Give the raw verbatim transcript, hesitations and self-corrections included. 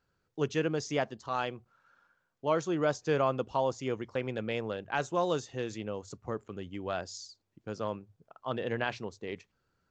legitimacy at the time largely rested on the policy of reclaiming the mainland, as well as his, you know, support from the U S, because um on the international stage.